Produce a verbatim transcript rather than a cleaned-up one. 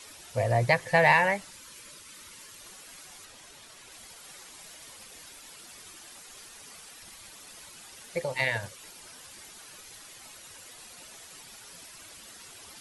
Vậy là chắc sáo đá đấy. Thế còn A à?